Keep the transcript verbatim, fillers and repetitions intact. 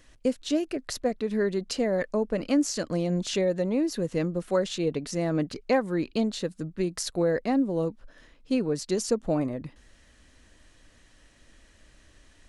If Jake expected her to tear it open instantly and share the news with him before she had examined every inch of the big square envelope, he was disappointed.